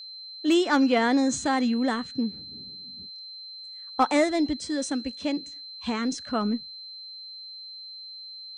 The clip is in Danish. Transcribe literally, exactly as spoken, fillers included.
Lige om hjørnet, så er det juleaften. Og advent betyder som bekendt Herrens komme.